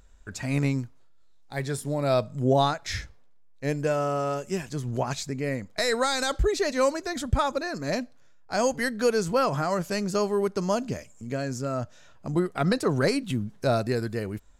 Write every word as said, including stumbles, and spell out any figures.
entertaining. I just want to watch and, uh, yeah, just watch the game. Hey, Ryan, I appreciate you, homie. Thanks for popping in, man. I hope you're good as well. How are things over with the Mud Gang? You guys, uh, I meant to raid you uh, the other day. We